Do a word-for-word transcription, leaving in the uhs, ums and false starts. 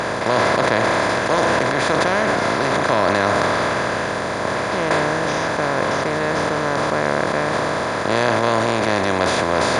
Oh, okay. Well, if you're still tired, you can call it now. Yeah, so see this in that play right there? Yeah, well, he ain't gonna do much to us.